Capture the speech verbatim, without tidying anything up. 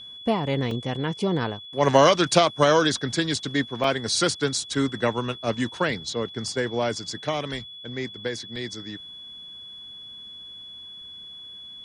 pe arena internațională. One of our other top priorities continues to be providing assistance to the government of Ukraine so it can stabilize its economy and meet the basic needs of the